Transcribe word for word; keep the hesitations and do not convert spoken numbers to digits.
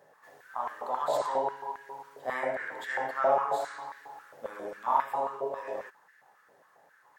al gospel and the Gentiles, both Bible and